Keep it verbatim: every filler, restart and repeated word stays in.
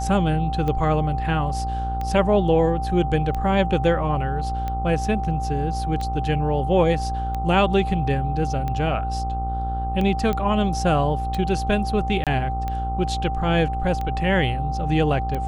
summoned to the Parliament House several lords who had been deprived of their honors by sentences which the general voice loudly condemned as unjust. And he took on himself to dispense with the act which deprived Presbyterians of the elective